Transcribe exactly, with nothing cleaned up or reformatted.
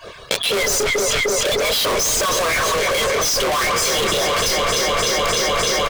Initials somewhere within the storm.